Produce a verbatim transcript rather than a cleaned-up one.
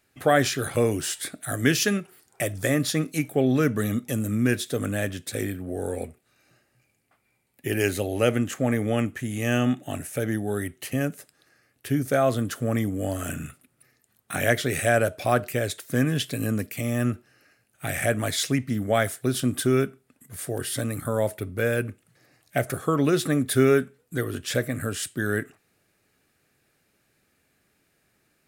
Price, your host. Our mission, advancing equilibrium in the midst of an agitated world. It is eleven twenty-one p.m. on February tenth, two thousand twenty-one. I actually had a podcast finished and in the can. I had my sleepy wife listen to it before sending her off to bed. After her listening to it, there was a check in her spirit.